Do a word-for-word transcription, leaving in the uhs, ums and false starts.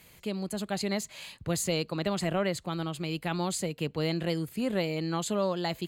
que en muchas ocasiones pues eh, cometemos errores cuando nos medicamos eh, que pueden reducir eh, no solo la eficacia